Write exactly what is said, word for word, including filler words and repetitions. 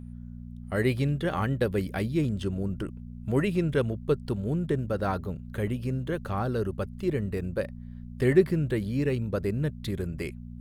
அழிகின்ற ஆண்டவை ஐயைஞ்சு மூன்று மொழிகின்ற முப்பத்து மூன்றென்பதாகுங் கழிகின்ற காலறு பத்திரண்டென்ப தெழுகின்ற ஈரைம்பதெண்ணற்றிருந்தே.